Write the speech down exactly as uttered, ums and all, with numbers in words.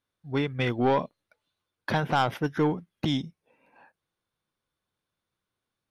为美国堪萨斯州第